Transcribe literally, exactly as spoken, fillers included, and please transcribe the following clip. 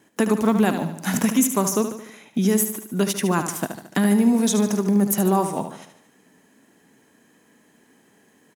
tego problemu w taki sposób jest dość łatwe. Ale nie mówię, że my to robimy celowo.